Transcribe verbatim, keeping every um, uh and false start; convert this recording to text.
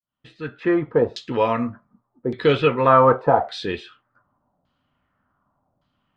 It's the cheapest one because of lower taxes.